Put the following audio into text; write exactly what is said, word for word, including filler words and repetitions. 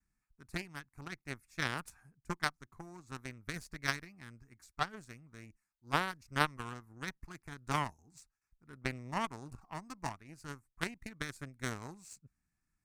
The team at Collective Chat took up the cause of investigating and exposing the large number of replica dolls that had been modelled on the bodies of prepubescent girls